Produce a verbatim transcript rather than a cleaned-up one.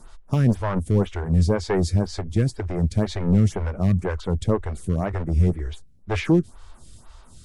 Heinz von Forster in his essays has suggested the enticing notion that objects are tokens for eigenbehaviors. The short